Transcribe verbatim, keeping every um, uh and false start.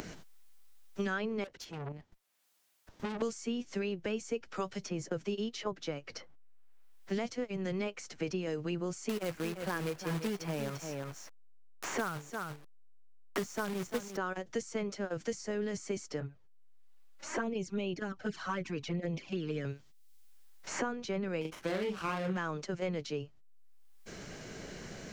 nine Neptune. We will see three basic properties of the each object. Later in the next video we will see every planet in details. Sun. The Sun is the star at the center of the solar system. Sun is made up of hydrogen and helium. Sun generates very high amount of energy.